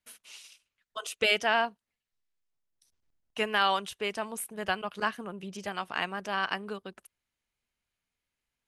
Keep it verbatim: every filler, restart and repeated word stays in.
Und später, genau, und später mussten wir dann noch lachen und wie die dann auf einmal da angerückt